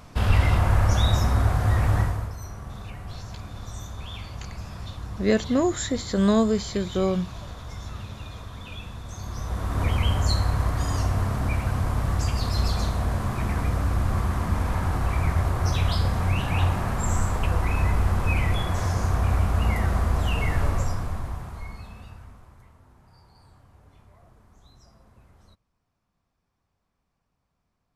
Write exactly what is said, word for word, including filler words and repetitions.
Вернувшийся новый сезон.